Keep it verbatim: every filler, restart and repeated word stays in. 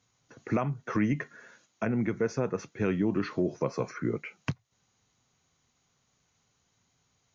Plum Creek, einem Gewässer, das periodisch Hochwasser führt.